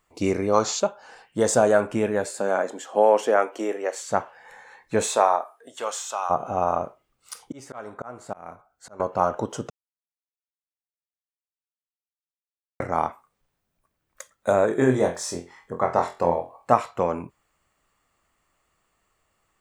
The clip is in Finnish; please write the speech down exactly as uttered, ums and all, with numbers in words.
kirjoissa, Jesajan kirjassa ja esimerkiksi Hosean kirjassa, jossa, jossa äh, Israelin kansaa sanotaan, kutsutaan äh, öljäksi, joka tahtoo, tahtoon